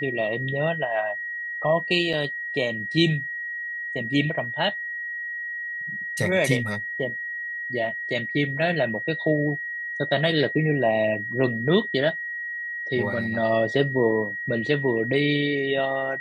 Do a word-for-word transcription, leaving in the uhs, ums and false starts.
như là em nhớ là có cái ờ, chàm chim chàm chim ở Đồng Tháp rất Tràng là đẹp. chim hả? chàm dạ chàm chim đó là một cái khu, sao ta nói, là kiểu như là rừng nước vậy đó. Thì mình Wow. ờ, sẽ vừa mình sẽ vừa đi ờ,